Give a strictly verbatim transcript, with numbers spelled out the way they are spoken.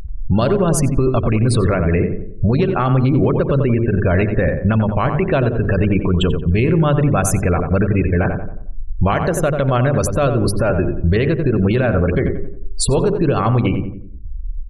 மறுவாசிப்பு அப்படின்னு சொல்றாங்களே, முயல் ஆமையை ஓட்டப்பந்தயத்திற்கு அழைத்த நம்ம பாட்டி காலத்து கதையை கொஞ்சம் வேறு மாதிரி வாசிக்கலாம், வருகிறீர்களா? வாட்டசாட்டமான வஸ்தாது உஸ்தாது வேகத்திரு முயலார் அவர்கள் சோகத்திரு ஆமையை